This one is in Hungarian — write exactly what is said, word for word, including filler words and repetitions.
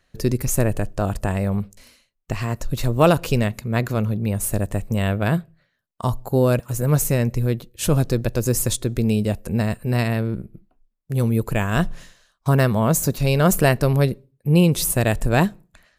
Tűnik a szeretettartályom. Tehát, hogyha valakinek megvan, hogy mi a szeretet nyelve, akkor az nem azt jelenti, hogy soha többet az összes többi négyet ne, ne nyomjuk rá, hanem az, hogyha én azt látom, hogy nincs szeretve,